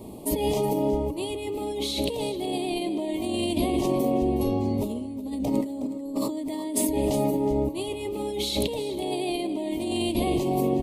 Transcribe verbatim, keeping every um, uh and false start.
मेरी मुश्किलें बड़ी है, ये मन कहो खुदा से, मेरी मुश्किलें बड़ी है।